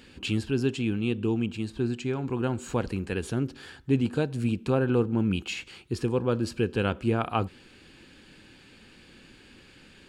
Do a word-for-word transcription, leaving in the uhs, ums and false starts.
cincisprezece iunie două mii cincisprezece e un program foarte interesant dedicat viitoarelor mămici. Este vorba despre terapia ag-